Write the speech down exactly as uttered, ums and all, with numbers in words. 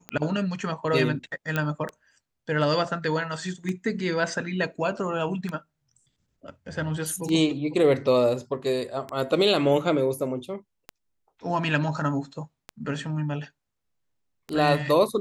La uno es mucho mejor, Sí. obviamente, es la mejor, pero la dos es bastante buena. No sé si supiste que va a salir la cuatro o la última. Se anunció hace poco. Sí, yo quiero ver todas, porque ah, ah, también La Monja me gusta mucho. O a mí la monja no me gustó. Me pareció muy mala. La Me... dos